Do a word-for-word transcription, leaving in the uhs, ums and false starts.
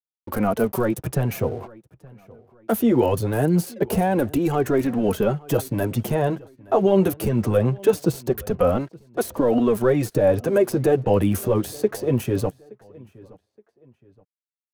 coconut of great potential. A few odds and ends, a can of dehydrated water, just an empty can, a wand of kindling, just a stick to burn, a scroll of raised dead that makes a dead body float six inches off.